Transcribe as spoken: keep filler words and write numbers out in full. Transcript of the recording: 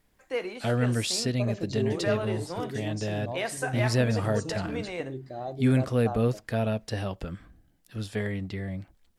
I remember sitting at the dinner table with Granddad, and he was having a hard time. You and Clay both got up to help him. It was very endearing.